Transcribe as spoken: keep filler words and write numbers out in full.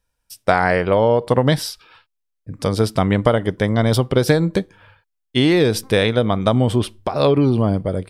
hasta el otro mes. Entonces también para que tengan eso presente. Y este ahí les mandamos sus padorus, mae, para que